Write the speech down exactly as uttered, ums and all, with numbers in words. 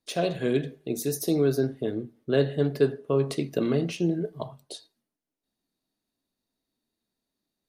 Childhood, existing within him, led him to the poetic dimension in art.